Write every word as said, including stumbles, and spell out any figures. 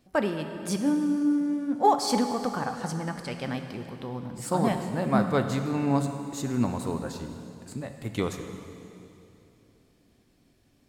ぱり自分を知ることから始めなくちゃいけないっていうことなんですかね。そうですね、まあ、やっぱり自分を知るのもそうだしですね、敵を知る、